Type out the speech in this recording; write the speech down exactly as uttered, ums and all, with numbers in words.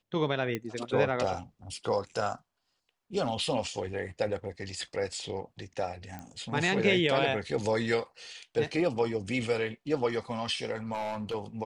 Tu come la vedi? Secondo te è una cosa... Ascolta, ascolta, io non sono fuori dall'Italia perché disprezzo l'Italia, Ma sono fuori neanche io, dall'Italia eh. perché io voglio, Ne- perché io voglio vivere, io voglio conoscere il mondo,